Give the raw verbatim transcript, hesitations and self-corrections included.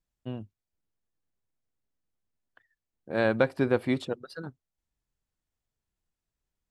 باك تو ذا فيوتشر مثلا.